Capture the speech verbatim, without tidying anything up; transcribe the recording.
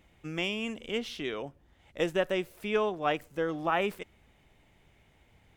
The main issue is that they feel like their life